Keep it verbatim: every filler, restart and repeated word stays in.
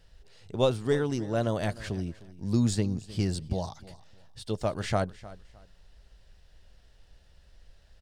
It was rarely Leno actually losing his block. Still thought Rashad